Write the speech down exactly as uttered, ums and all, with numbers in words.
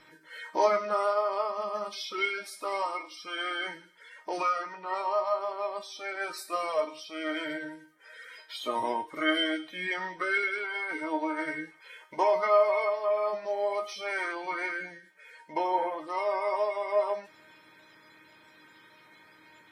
Lem nasze starsze, lem nasze старше, що притім били, Бога мучили, Бога